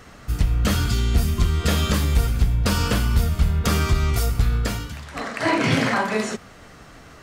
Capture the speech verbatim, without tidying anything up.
太可以了，